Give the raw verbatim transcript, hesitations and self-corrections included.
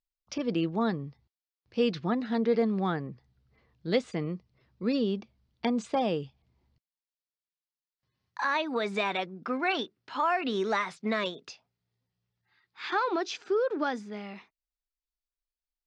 Activity one. Page one hundred one. Listen, read, and say. I was at a great party last night. How much food was there?